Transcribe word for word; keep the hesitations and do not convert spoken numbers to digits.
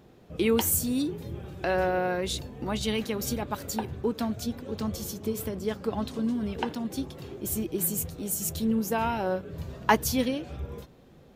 Et aussi, euh, je, moi je dirais qu'il y a aussi la partie authentique, authenticité, c'est-à-dire qu'entre nous on est authentique et c'est ce, ce qui nous a euh, attirés